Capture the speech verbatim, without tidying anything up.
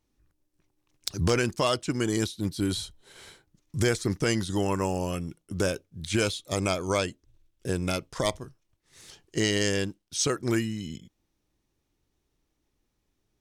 But in far too many instances, there's some things going on that just are not right and not proper. And certainly